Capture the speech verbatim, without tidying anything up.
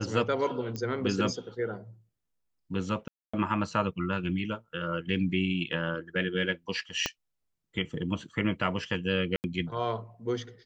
سمعتها بالظبط برضه من زمان بس بالظبط لسه فاكرها. بالظبط. محمد سعد كلها جميله، آه ليمبي، آه اللي بالي بالك، بوشكاش. كيف المس- الفيلم بتاع بوشكاش ده جامد جدا. اه بوشك.